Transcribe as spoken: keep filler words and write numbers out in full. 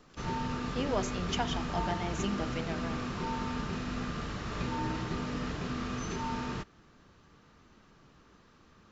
He was in charge of organizing the funeral.